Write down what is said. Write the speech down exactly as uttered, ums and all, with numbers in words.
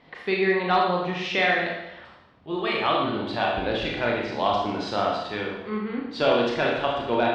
figuring it out, they'll just share it. Well, the way algorithms happen, that shit kind of gets lost in the sauce too. Mm-hmm. So it's kind of tough to go back